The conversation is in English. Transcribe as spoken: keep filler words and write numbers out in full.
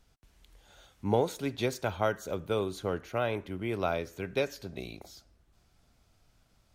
Mostly just the hearts of those who are trying to realize their destinies.